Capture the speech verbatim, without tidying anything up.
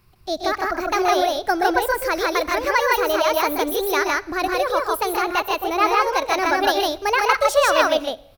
एका अपघातामुळे कमरेपासून खाली अर्धवायू झालेल्या संदीप सिंगला भारतीय हॉकी संघात त्याचे पुनरागमन करताना बघणे मला अतिशय आवडले.